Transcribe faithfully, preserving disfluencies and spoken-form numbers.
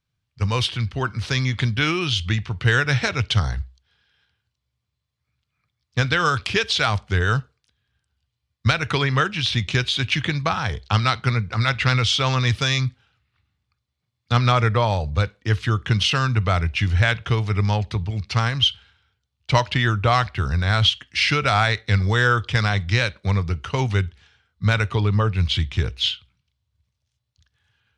The most important thing you can do is be prepared ahead of time. And there are kits out there, medical emergency kits that you can buy. I'm not going to, I'm not trying to sell anything. I'm not at all. But if you're concerned about it, you've had COVID multiple times, talk to your doctor and ask, should I and where can I get one of the COVID medical emergency kits?